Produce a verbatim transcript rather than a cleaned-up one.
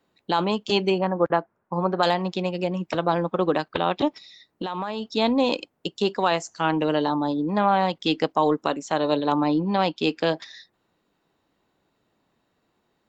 ළමයෙක් ඒ දේ ගැන ගොඩක් කොහොමද බලන්නේ කියන එක ගැන හිතලා බලනකොට ගොඩක් වෙලාවට ළමයි කියන්නේ එක එක වයස් කාණ්ඩවල ළමයි ඉන්නවා, එක එක පෞල් පරිසරවල ළමයි ඉන්නවා, එක එක